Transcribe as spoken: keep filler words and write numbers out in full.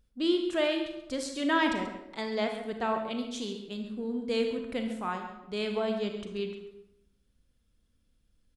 Betrayed, disunited, and left without any chief in whom they could confide, they were yet to be